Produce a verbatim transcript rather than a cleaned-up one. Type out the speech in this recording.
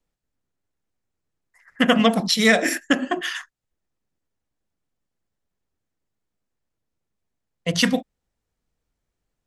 Não podia. É tipo,